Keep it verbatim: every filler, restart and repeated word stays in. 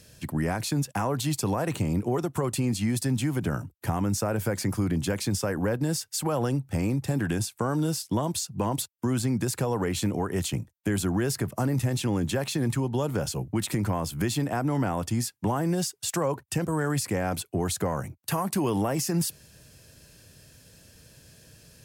Reactions, allergies to lidocaine, or the proteins used in Juvederm. Common side effects include injection site redness, swelling, pain, tenderness, firmness, lumps, bumps, bruising, discoloration, or itching. There's a risk of unintentional injection into a blood vessel, which can cause vision abnormalities, blindness, stroke, temporary scabs, or scarring. Talk to a licensed